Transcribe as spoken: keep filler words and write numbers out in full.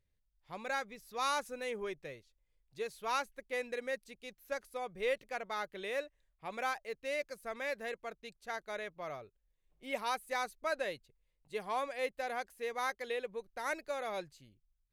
हमरा विश्वास नहि होइत अछि जे स्वास्थ्य केन्द्रमे चिकित्सकसँ भेँट करबाक लेल हमरा एतेक समय धरि प्रतीक्षा करय पड़ल! ई हास्यास्पद अछि जे हम एहि तरहक सेवाक लेल भुगतान कऽ रहल छी।